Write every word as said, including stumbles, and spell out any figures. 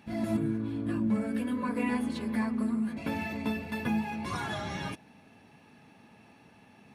Not working, I'm working as a checkout girl.